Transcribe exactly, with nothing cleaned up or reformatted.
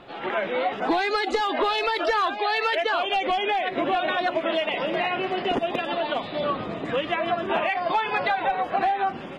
कोई मत जाओ, कोई मत जाओ, कोई मत जाओ, कोई नहीं, कोई नहीं, रुको आगे आगे पकड़ लेने, कोई आगे मत जाओ, कोई आगे मत जाओ, कोई आगे मत जाओ, कोई मत जाओ।